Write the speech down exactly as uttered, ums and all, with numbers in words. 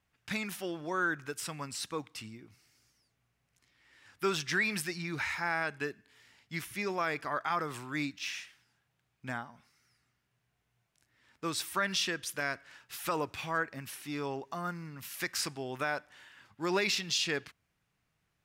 painful word that someone spoke to you. Those dreams that you had that you feel like are out of reach now. Those friendships that fell apart and feel unfixable. That relationship